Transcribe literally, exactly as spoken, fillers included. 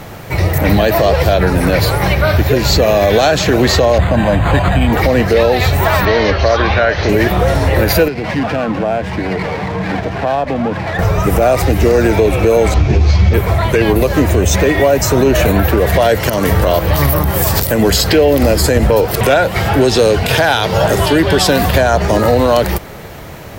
and my thought pattern in this, because uh, last year we saw something like fifteen, twenty bills going with property tax relief, and I said it a few times last year. The problem with the vast majority of those bills is it, they were looking for a statewide solution to a five-county problem, and we're still in that same boat. That was a cap, a three percent cap on owner-occupied